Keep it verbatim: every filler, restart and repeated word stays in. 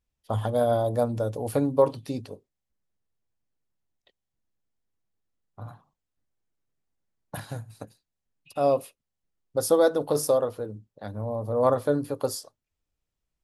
فحاجة جامدة. وفيلم برضو تيتو. اه. بس هو بيقدم قصة ورا الفيلم، يعني هو ورا الفيلم في قصة.